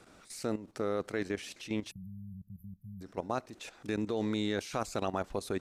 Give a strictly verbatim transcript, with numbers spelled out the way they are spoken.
sunt treizeci și cinci diplomatici. Din două mii șase n-a mai fost o